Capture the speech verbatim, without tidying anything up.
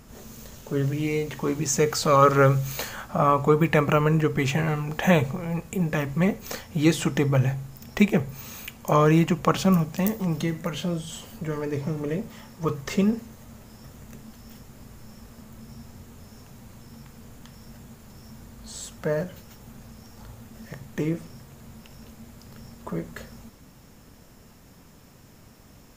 कोई भी एज, कोई भी सेक्स और आ, कोई भी टेम्परामेंट जो पेशेंट हैं इन टाइप में ये सूटेबल है, ठीक है। और ये जो पर्सन होते हैं इनके पर्सन्स जो हमें देखने को मिले वो थिन, स्पेयर, एक्टिव, क्विक,